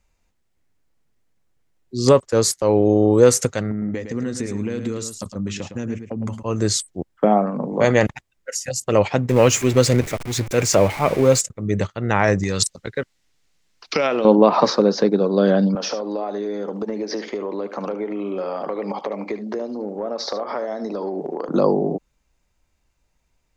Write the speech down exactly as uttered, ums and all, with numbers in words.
بالظبط يا اسطى، ويا اسطى كان بيعتبرنا زي اولاده يا اسطى، كان بيشرح لنا بالحب خالص و- فعلا فاهم والله. يعني. حتى الدرس يا اسطى لو حد معهوش فلوس مثلا ندفع فلوس الدرس او حقه يا اسطى، كان بيدخلنا عادي يا اسطى، فاكر؟ فعلا والله حصل يا ساجد والله، يعني ما شاء الله عليه، ربنا يجازيه خير والله. كان راجل راجل محترم جدا. وانا الصراحة يعني لو لو